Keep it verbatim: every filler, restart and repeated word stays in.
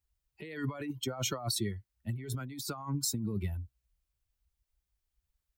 Hey everybody, Josh Ross here, and here's my new song, Single Again.